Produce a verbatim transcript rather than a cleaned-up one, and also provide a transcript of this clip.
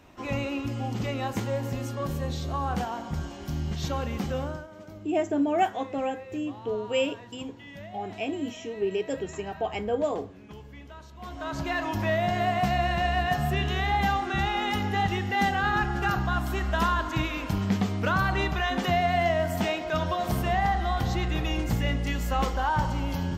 He has the moral authority to weigh in on any issue related to Singapore and the world.